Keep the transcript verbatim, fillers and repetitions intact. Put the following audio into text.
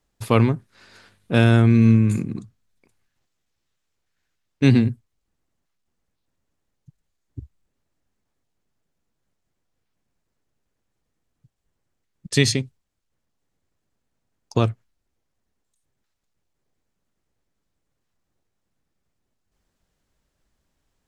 forma. Ahm, uhum, sim, sim, claro.